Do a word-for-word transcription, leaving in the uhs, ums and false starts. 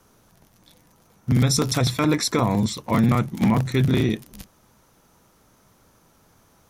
Mesocephalic skulls are not markedly